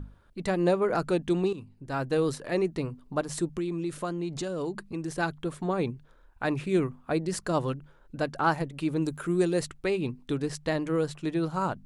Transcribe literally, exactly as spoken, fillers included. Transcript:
It had never occurred to me that there was anything but a supremely funny joke in this act of mine, and here I discovered that I had given the cruelest pain to this tenderest little heart.